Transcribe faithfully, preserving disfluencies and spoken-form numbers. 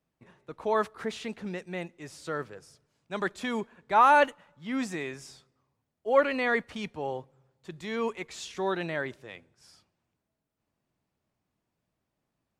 The core of Christian commitment is service. Number two, God uses ordinary people to do extraordinary things.